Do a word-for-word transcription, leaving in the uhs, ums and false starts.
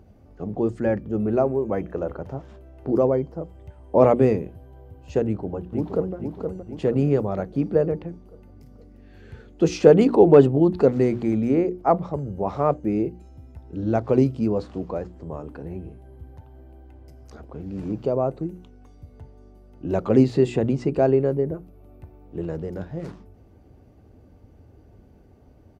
हमको फ्लैट जो मिला वो वाइट कलर का था, पूरा वाइट था, और हमें शनि को मजबूत करना करना शनि ही हमारा की प्लेनेट है। तो शनि को मजबूत करने के लिए अब हम वहां पे लकड़ी की वस्तु का इस्तेमाल करेंगे। आप कहेंगे ये क्या बात हुई, लकड़ी से शनि से क्या लेना देना? लेना देना है।